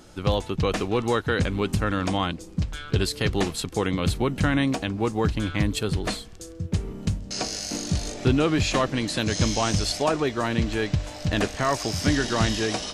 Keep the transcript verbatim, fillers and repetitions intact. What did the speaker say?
developed with both the woodworker and wood turner in mind. It is capable of supporting most wood turning and woodworking hand chisels. The Novus Sharpening Center combines a slideway grinding jig and a powerful finger grind jig